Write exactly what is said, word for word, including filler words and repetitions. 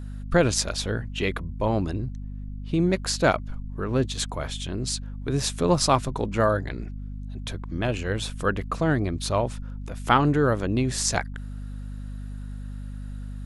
predecessor, Jacob Bowman, he mixed up religious questions with his philosophical jargon and took measures for declaring himself the founder of a new sect.